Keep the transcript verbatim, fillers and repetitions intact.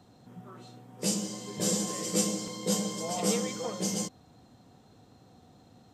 person.